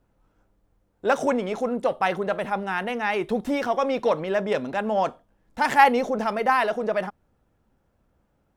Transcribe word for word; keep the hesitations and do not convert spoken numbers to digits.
แล้วคุณอย่างนี้คุณจบไปคุณจะไปทำงานได้ไงทุกที่เขาก็มีกฎมีระเบียบเหมือนกันหมดถ้าแค่นี้คุณทำไม่ได้แล้วคุณจะไปทำ